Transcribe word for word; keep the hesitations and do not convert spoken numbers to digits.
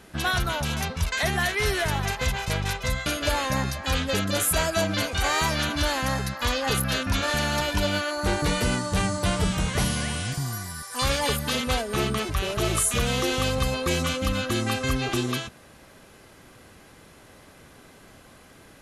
Mano, en la vida han destrozado mi alma, han lastimado, han lastimado mi corazón.